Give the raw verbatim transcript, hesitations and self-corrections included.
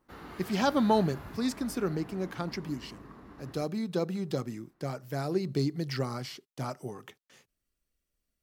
If you have a moment, please consider making a contribution at w w w dot valley beit midrash dot org.